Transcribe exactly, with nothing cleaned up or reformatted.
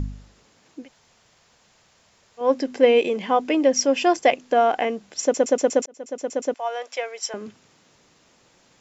role to play in helping the social sector and volunteerism.